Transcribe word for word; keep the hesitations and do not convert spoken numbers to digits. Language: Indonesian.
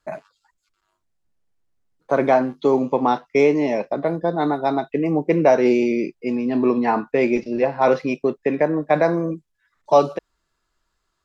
tergantung pemakainya ya. Kadang kan anak-anak ini mungkin dari ininya belum nyampe gitu ya, harus ngikutin kan kadang konten